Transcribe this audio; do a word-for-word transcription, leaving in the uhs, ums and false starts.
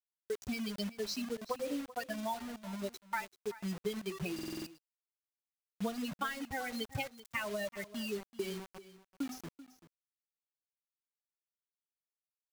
pretending, and so she was waiting for the moment in which Christ would be vindicated. When we find her in the text, however, he has been crucified.